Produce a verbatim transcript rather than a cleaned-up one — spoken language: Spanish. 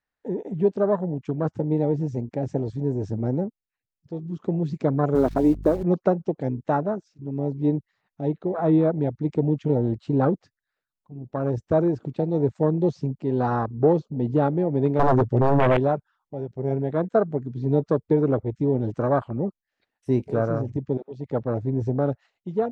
Eh, yo trabajo mucho más también a veces en casa los fines de semana, entonces busco música más relajadita, no tanto cantada, sino más bien ahí, co- ahí ah, me aplica mucho la del chill out, como para estar escuchando de fondo sin que la voz me llame o me den ganas de ponerme a bailar o de ponerme a cantar, porque pues, si no, to- pierdo el objetivo en el trabajo, ¿no? Sí, Ese es el claro. tipo de música para fin de semana. Y ya